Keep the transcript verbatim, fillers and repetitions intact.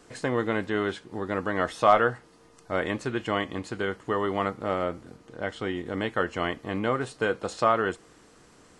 Next thing we're going to do is we're going to bring our solder uh, into the joint, into the where we want to uh, actually make our joint. And notice that the solder is